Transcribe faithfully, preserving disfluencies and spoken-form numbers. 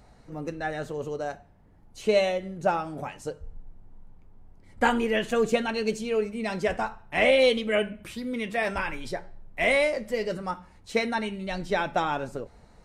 我们跟大家所说的牵张换色。当你的手牵到这个肌肉的力量加大，哎，你比如拼命的再拿你一下，哎，这个什么牵到你力量加大的时候，